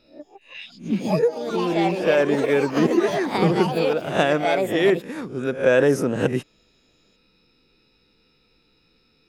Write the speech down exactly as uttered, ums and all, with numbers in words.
पूरी शायरी कर दी। उसने बोला आई एम ग्रेट, उसने पहले ही सुना दी।